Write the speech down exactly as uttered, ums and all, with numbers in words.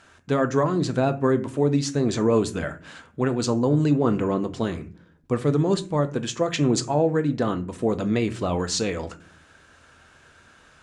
There are drawings of Avebury before these things arose there, when it was a lonely wonder on the plain, but for the most part the destruction was already done before the Mayflower sailed.